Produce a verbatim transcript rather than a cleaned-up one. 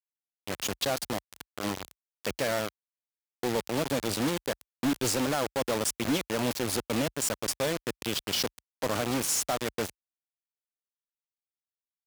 якщо чесно, таке було, ви розумієте, ніби земля уходила з-під ніг, я мусив зупинитися, постояти трішки, щоб організм став якось